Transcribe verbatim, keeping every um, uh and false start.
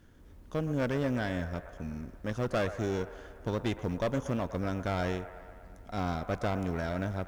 ก้อนเนื้อได้ยังไงครับผมไม่เข้าใจคือปกติผมก็เป็นคนออกกำลังกายประจำอยู่แล้วนะครับ